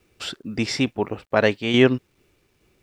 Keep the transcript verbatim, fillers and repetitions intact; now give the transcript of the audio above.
discípulos para que ellos